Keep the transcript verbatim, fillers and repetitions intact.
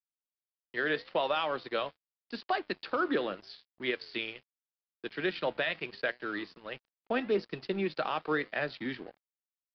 Here it is twelve hours ago. Despite the turbulence we have seen, the traditional banking sector recently, Coinbase continues to operate as usual.